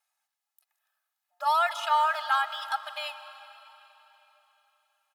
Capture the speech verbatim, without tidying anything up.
दौड़ शौड़ लानी अपने